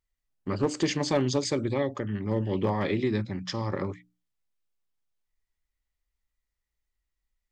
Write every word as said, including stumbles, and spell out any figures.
ما شفتش مثلا المسلسل بتاعه كان اللي هو موضوع عائلي ده كان اتشهر قوي.